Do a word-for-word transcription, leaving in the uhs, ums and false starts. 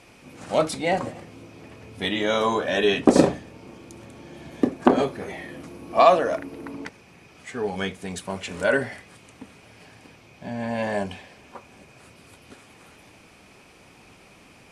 Once again, video edit. Okay, pause her up. Sure will make things function better. And